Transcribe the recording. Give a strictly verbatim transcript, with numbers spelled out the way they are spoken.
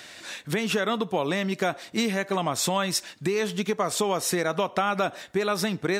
Vem gerando polêmica e reclamações desde que passou a ser adotada pelas empresas